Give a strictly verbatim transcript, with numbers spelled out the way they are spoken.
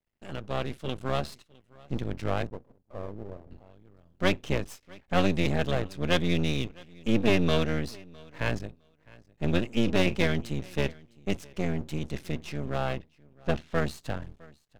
and a body full of rust into a dry all your own. Brake kits, L E D headlights, whatever you need, eBay Motors has it. And with eBay Guaranteed Fit, it's guaranteed to fit your ride the first time.